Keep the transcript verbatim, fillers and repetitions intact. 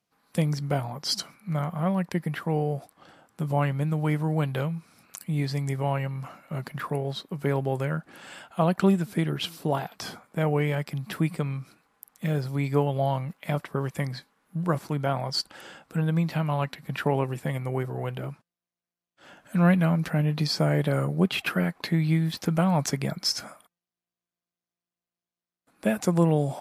things balanced. Now, I like to control the volume in the waiver window using the volume uh, controls available there. I like to leave the faders flat. That way I can tweak them as we go along after everything's roughly balanced. But in the meantime, I like to control everything in the waiver window. And right now I'm trying to decide uh, which track to use to balance against. That's a little